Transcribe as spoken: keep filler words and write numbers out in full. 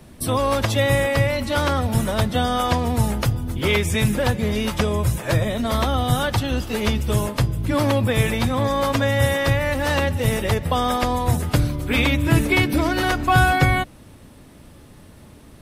सोचे जाऊं न जाऊं ये जिंदगी जो है नाचती तो क्यों बेड़ियों में है तेरे पाँव प्रीत की धुन पर।